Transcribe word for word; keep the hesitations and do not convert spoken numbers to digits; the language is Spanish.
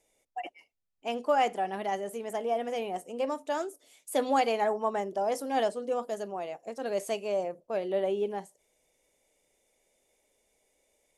En Juego de Tronos, gracias. Sí, me salía, no me salía en inglés. En Game of Thrones se muere en algún momento. Es uno de los últimos que se muere. Esto es lo que sé que pues, lo leí en las...